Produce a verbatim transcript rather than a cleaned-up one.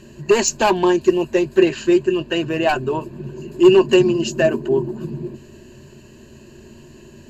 desse tamanho que não tem prefeito, não tem vereador e não tem Ministério Público.